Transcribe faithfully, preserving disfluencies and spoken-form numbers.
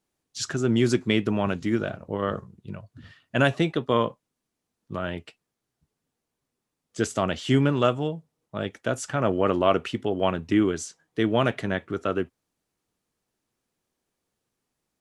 just because the music made them want to do that, or, you know, and I think about like, just on a human level, like that's kind of what a lot of people want to do, is they want to connect with other